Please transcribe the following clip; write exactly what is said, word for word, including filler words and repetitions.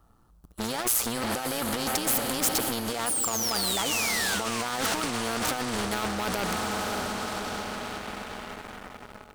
यस युद्धले British east India कम्पनीलाई बङ्गालको नियन्त्रण लिन मद्दत